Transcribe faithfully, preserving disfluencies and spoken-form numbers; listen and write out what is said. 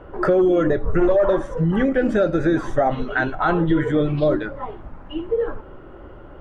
covered a plot of mutant synthesis from an unusual murder.